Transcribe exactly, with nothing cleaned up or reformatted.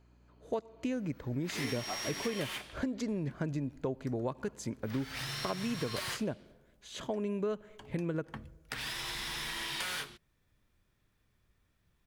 ꯍꯣꯇꯦꯜꯒꯤ ꯊꯧꯃꯤꯁꯤꯡꯗ ꯑꯩꯈꯣꯏꯅ ꯍꯟꯖꯤꯟ ꯍꯟꯖꯤꯟ ꯇꯧꯈꯤꯕ ꯋꯥꯀꯠꯁꯤꯡ ꯑꯗꯨ ꯇꯥꯕꯤꯗꯕ ꯑꯁꯤꯅ ꯁꯥꯎꯅꯤꯡꯕ ꯍꯦꯟꯃꯟꯂꯛ